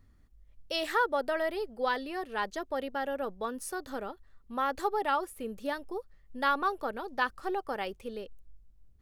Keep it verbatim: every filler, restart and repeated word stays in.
ଏହା ବଦଳରେ ଗ୍ୱାଲିୟର ରାଜପରିବାରର ବଂଶଧର ମାଧବରାଓ ସିନ୍ଧିଆଙ୍କୁ ନାମାଙ୍କନ ଦାଖଲ କରାଇଥିଲେ ।